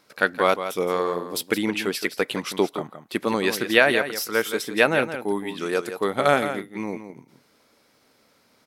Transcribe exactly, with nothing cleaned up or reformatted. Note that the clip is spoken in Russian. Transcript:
как бы от э, восприимчивости к таким штукам. Типа, ну, если бы я, я представляю, что если бы я, наверное, такое увидел, я такой, а, ну,